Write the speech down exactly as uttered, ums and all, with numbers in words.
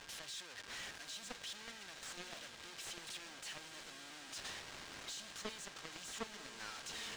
professor, and she's appearing in a play at a big theatre in town at the moment. She plays a policewoman in that.